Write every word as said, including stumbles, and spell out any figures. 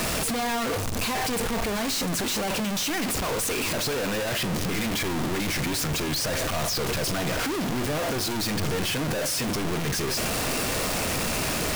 It's now captive populations, which are like an insurance policy. Absolutely, and they're actually beginning to reintroduce them to safe parts of Tasmania. Hmm. Without the zoo's intervention, that simply wouldn't exist.